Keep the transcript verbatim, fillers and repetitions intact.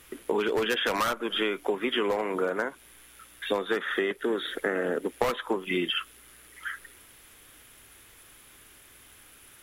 hoje, hoje é chamado de Covid longa, né? São os efeitos é, do pós-Covid.